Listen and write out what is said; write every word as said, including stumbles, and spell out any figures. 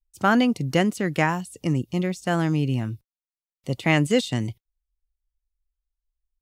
responding to denser gas in the interstellar medium. The transition